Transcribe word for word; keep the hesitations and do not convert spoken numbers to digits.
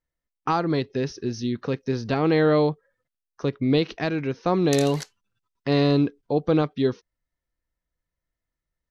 automate this is you click this down arrow, click make editor thumbnail, and open up your